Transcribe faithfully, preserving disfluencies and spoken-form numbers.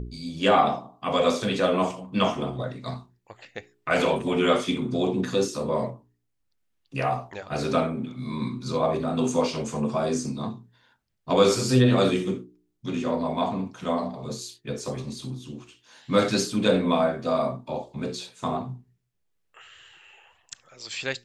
Ja, aber das finde ich ja noch, noch langweiliger. Okay. Also, obwohl du da viel geboten kriegst, aber ja, Ja. also dann, mm, so habe ich eine andere Vorstellung von Reisen, ne? Aber es ist sicherlich, also ich würde würde ich auch mal machen, klar, aber es, jetzt habe ich nicht so gesucht. Möchtest du denn mal da auch mitfahren? Also vielleicht